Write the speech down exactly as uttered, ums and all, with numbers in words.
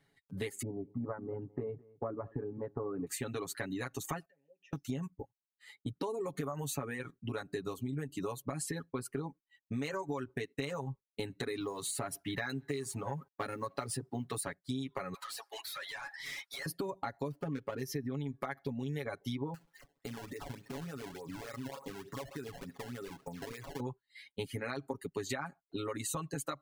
definitivamente cuál va a ser el método de elección de los candidatos. Falta mucho tiempo. Y todo lo que vamos a ver durante dos mil veintidós va a ser, pues creo, mero golpeteo entre los aspirantes, ¿no? Para anotarse puntos aquí, para anotarse puntos allá. Y esto a costa, me parece, de un impacto muy negativo en el desempeño del gobierno, en el propio desempeño del Congreso, en general, porque pues ya el horizonte está